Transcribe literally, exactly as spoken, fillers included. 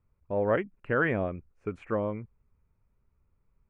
"All right, carry on," said Strong.